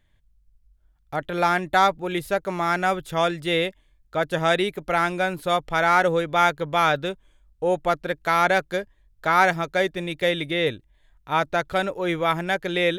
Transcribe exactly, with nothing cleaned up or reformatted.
Atlanta पुलिसक मानब छल जे कचहरीक प्राङ्गणसँ फरार होयबाक बाद ओ पत्रकारक कार हँकैत निकलि गेल, आ तखन ओहि वाहनक लेल